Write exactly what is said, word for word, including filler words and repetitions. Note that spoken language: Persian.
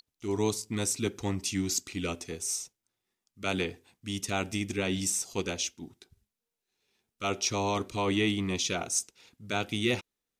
درست مثل پونتیوس پیلاتس. بله، بی تردید رئیس خودش بود. بر چهار پایه‌ای نشست. بقیه